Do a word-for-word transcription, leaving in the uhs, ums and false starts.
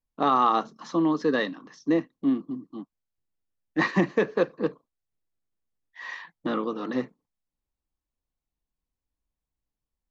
ああ、その世代なんですね。うんうんうん。なるほどね。